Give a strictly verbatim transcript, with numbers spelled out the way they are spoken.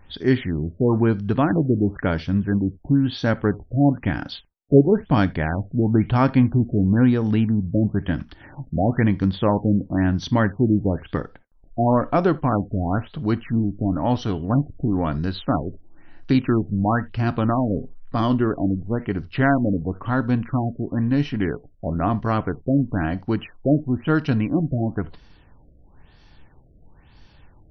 issue, so we've divided the discussions into two separate podcasts. For this podcast, we'll be talking to Cornelia Levy-Bencerton, marketing consultant and smart cities expert. Our other podcast, which you can also link to on this site, features Mark Campanale, founder and executive chairman of the Carbon Tracker Initiative, a nonprofit think tank which does research on the impact of